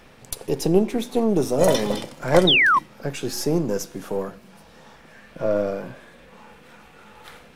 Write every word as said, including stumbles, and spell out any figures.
It's an interesting design. I haven't actually seen this before. Uh,